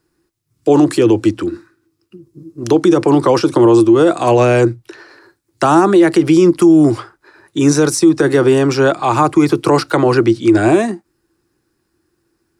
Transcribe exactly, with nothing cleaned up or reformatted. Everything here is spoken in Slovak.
ponuky a dopytu. Dopyt a ponuka o všetkom rozhoduje, ale tam, ja keď vidím tú inzerciu, tak ja viem, že aha, tu je to troška môže byť iné.